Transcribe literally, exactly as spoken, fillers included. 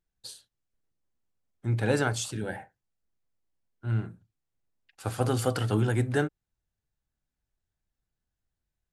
بس انت لازم هتشتري واحد. امم ففضل فتره طويله جدا.